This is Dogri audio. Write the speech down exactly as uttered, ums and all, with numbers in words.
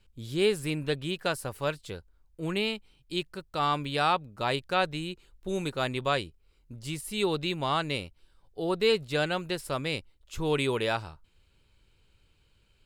ये ज़िंदगी का सफर च उ'नें इक कामयाब गायिका दी भूमिका नभाई जिस्सी ओह्‌दी मां ने ओह्‌दे जनम दे समें छोड़ी ओड़ेआ हा।